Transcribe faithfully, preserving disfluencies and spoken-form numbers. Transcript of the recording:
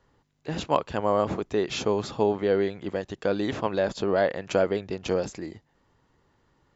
dashboard camera footage shows Ho veering erratically from left to right and driving dangerously